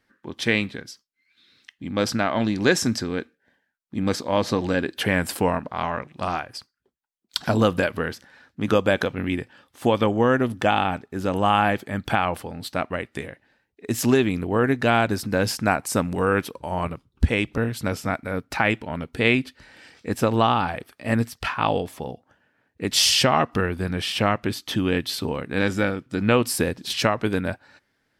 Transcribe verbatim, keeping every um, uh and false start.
will change us. We must not only listen to it, we must also let it transform our lives. I love that verse. Let me go back up and read it. For the word of God is alive and powerful. And stop right there. It's living. The word of God is just not some words on a paper. It's not, it's not a type on a page. It's alive and it's powerful. It's sharper than the sharpest two-edged sword. And as the, the note said, it's sharper than a